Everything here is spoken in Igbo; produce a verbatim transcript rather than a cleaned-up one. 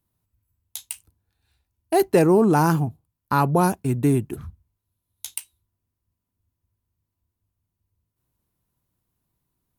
E tere ụlọ ahụ agba edo edo.